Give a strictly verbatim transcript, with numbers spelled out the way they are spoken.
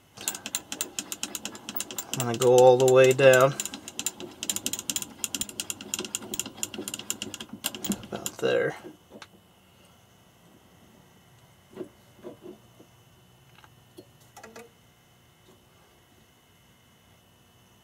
I'm going to go all the way down. About there.